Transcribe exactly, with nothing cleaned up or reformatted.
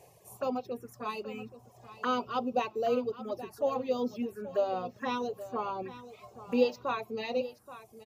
so much for subscribing. Um, I'll be back later with more tutorials using the palettes from B H Cosmetics.